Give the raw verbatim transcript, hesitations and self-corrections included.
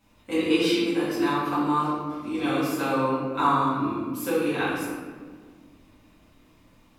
an issue that's now come up, you know, so, um, so yes.